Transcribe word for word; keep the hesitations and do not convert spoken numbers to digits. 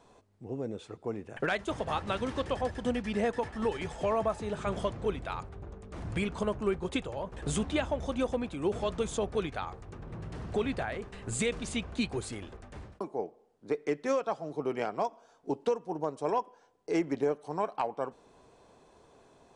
ভুৱনেশ্বৰ কলিতা ৰাজ্যসভাত নাগৰিকত্ব সংশোধনী বিধেয়কক লৈ সৰব আছিল সাংসদ কলিতা বিলখনক লৈ গঠিত যুটীয়া সংসদীয় সমিতিৰো সদস্য কলিতা কলিতাই জেপিসিক কি কৈছিল কওক যে এতিয়াও এটা সংশোধনী আনক উত্তৰ পূৰ্বাঞ্চলক এই বিধেয়কখনৰ আওতাৰ